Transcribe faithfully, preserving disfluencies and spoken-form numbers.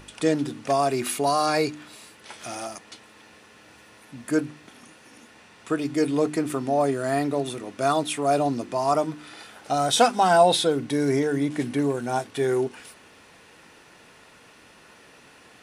extended body fly. Uh, good, pretty good looking from all your angles. It'll bounce right on the bottom. Uh, something I also do here, you can do or not do.